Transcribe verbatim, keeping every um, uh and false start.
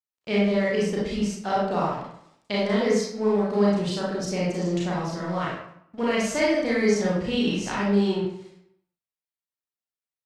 and there is the peace of God. And that is when we're going through circumstances and trials in our life. When I say that there is no peace, I mean